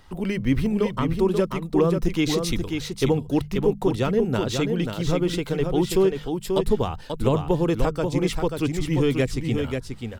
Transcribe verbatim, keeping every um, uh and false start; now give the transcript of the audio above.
গুলি বিভিন্ন আন্তর্জাতিক উড়ান থেকে এসেছিল এবং কর্তৃপক্ষ জানেন না সেগুলি কিভাবে সেখানে পৌঁছয় অথবা লটবহরে থাকা জিনিসপত্র চুরি হয়ে গেছে কিনা।